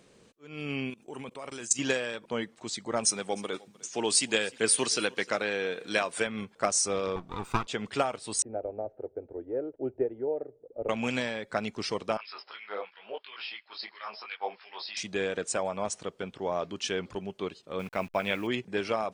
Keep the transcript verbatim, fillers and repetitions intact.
În următoarele zile, noi cu siguranță ne vom folosi de resursele pe care le avem ca să facem clar susținerea noastră pentru el. Ulterior, rămâne ca Nicu Șordan să strângă împrumuturi și cu siguranță ne vom folosi și de rețeaua noastră pentru a aduce împrumuturi în campania lui. Deja